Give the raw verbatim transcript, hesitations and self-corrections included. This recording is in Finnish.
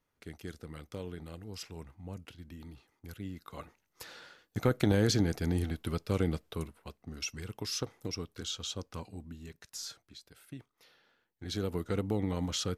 kiertämään Tallinnaan, Osloon, Madridiin ja Riikaan. Ja kaikki nämä esineet ja niihin liittyvät tarinat ovat myös verkossa osoitteessa sata objects piste fi. Eli siellä voi käydä bongaamassa,